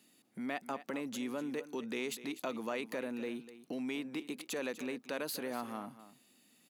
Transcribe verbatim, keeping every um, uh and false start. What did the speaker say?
ਮੈਂ ਆਪਣੇ ਜੀਵਨ ਦੇ ਉਦੇਸ਼ ਦੀ ਅਗਵਾਈ ਕਰਨ ਲਈ ਉਮੀਦ ਦੀ ਇੱਕ ਝਲਕ ਲਈ ਤਰਸ ਰਿਹਾ ਹਾਂ।